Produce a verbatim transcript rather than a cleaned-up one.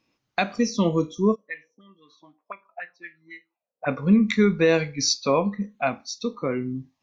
Après son retour, elle fonde son propre atelier à Brunkebergstorg à Stockholm.